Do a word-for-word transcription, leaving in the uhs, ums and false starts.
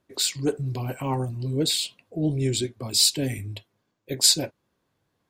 Written by Aaron Lewis, all music by Staind, except